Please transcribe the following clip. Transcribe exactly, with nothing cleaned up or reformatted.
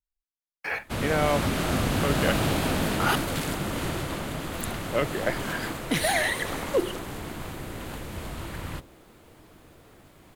You know, okay. Okay.